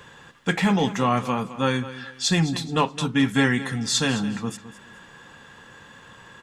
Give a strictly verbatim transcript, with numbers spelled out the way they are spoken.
The camel driver, though, seemed not to be very concerned with